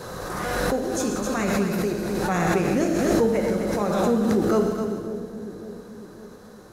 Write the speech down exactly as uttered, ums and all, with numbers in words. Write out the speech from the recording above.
cũng chỉ có vài bình xịt và bể nước cùng hệ thống vòi phun thủ công.